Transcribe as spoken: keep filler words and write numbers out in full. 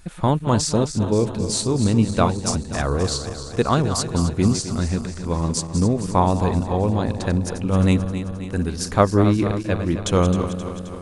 I found myself involved in so many doubts and errors that I was convinced I had advanced no farther in all my attempts at learning than the discovery at every turn of